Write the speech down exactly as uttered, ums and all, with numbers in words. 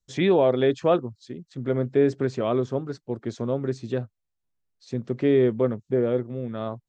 Sí, o haberle hecho algo, ¿sí? Simplemente despreciaba a los hombres porque son hombres y ya. Siento que, bueno, debe haber como una